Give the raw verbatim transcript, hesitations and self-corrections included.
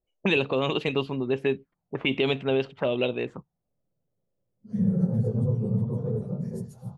del Escuadrón doscientos uno, de este, definitivamente no había escuchado hablar de eso. Mira, la mesa no se lo noto de esta.